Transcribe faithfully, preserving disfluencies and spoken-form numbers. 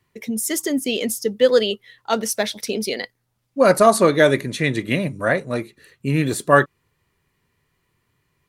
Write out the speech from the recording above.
the consistency and stability of the special teams unit. Well, it's also a guy that can change a game, right? Like, you need to spark